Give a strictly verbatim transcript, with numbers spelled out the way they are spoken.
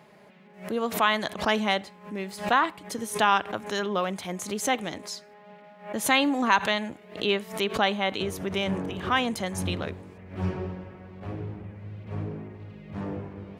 we will find that the playhead moves back to the start of the low intensity segment. The same will happen if the playhead is within the high intensity loop.